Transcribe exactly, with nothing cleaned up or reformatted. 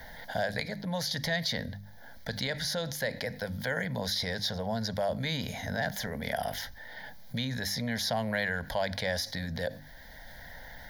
Uh, they get the most attention, but the episodes that get the very most hits are the ones about me, and that threw me off. Me, the singer-songwriter podcast dude that